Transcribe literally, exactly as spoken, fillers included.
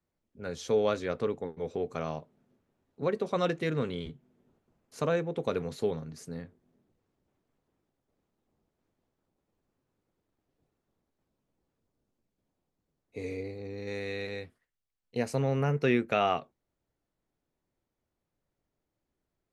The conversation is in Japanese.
な小アジア、トルコの方から割と離れているのに、サラエボとかでもそうなんですね。へえ。いや、その、なんというか、